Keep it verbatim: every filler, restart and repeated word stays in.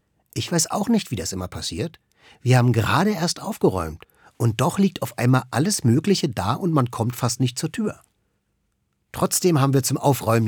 »Ich weiß auch nicht, wie das immer passiert. Wir haben gerade erst aufgeräumt und doch liegt auf einmal alles Mögliche da und man kommt fast nicht zur Tür. Trotzdem haben wir zum Aufräumen